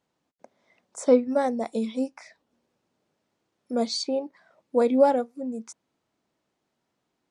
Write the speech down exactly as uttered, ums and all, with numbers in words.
Nsabimana Eric Machine wari waravunitse.